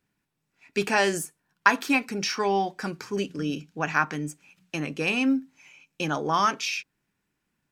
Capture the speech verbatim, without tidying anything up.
because I can't control completely what happens in a game, in a launch,